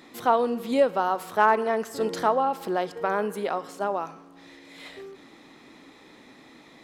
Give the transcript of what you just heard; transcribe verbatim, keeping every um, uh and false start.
Frauenwirrwarr, Fragenangst und Trauer, vielleicht waren sie auch sauer.